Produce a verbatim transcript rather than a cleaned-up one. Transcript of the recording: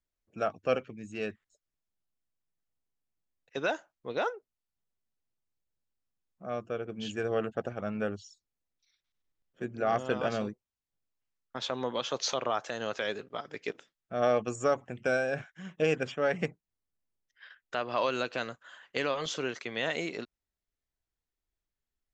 لا، طارق بن زياد. ايه ده بجد؟ اه، طارق بن زياد هو اللي فتح الأندلس في العصر آه عشان الأموي. عشان ما بقاش اتسرع تاني واتعدل بعد كده. اه، بالظبط انت. اهدى شوية. طب هقول لك انا، ايه العنصر الكيميائي